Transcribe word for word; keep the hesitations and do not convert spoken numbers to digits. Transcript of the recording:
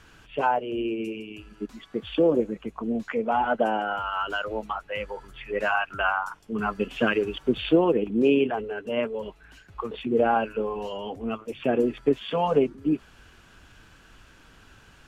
di spessore, perché comunque vada la Roma devo considerarla un avversario di spessore, il Milan devo considerarlo un avversario di spessore, di